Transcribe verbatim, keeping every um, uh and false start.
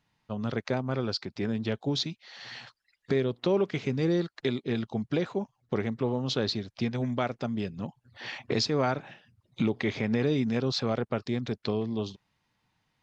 a una recámara, las que tienen jacuzzi, pero todo lo que genere el, el- el complejo, por ejemplo, vamos a decir, tiene un bar también, ¿no? Ese bar, lo que genere dinero se va a repartir entre todos los